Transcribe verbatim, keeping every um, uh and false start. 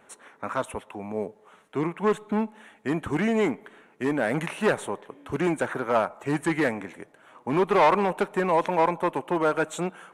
анхаарч болтгүй юм уу? Дөрөвдүгээрт нь энэ төрийн энэ ангиллын асуудал, төрийн захиргаа, тэзэгийн ангил гэдэг. Өнөөдөр орон нутагт энэ олон оронтой дутуу байгаа чинь